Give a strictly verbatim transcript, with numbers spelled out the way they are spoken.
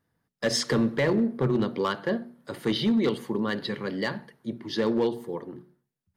Escampeu-ho per una plata, afegiu-hi el formatge ratllat i poseu-ho al forn.